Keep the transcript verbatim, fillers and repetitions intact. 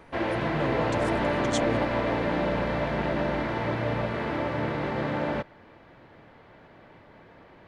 I don't know what to think, I just went.